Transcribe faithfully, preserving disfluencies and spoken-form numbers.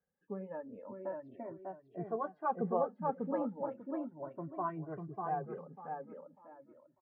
screen on you. That's true. That's true. And so let's talk about let's talk about Flea's voice from Fine versus Fabulous. Fabulous. Fabulous.